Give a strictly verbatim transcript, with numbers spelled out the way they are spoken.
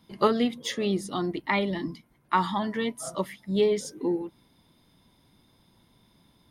The olive trees on the island are hundreds of years old.